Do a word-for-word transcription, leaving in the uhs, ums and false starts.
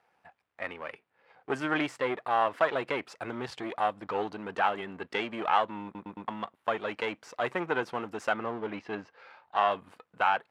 Anyway, it was the release date of Fight Like Apes and the Mystery of the Golden Medallion, the debut album um, Fight Like Apes. I think that it's one of the seminal releases of that